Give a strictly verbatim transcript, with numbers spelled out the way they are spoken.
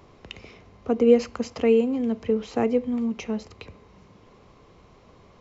подвеска строения на приусадебном участке